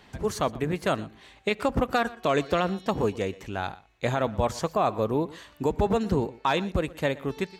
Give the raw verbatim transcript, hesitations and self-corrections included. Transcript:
Sub division एक प्रकार तलितलांत हो जाइथिला। एहार वर्षक आगरू गोपबंधु आईन परीक्षा कृतित्व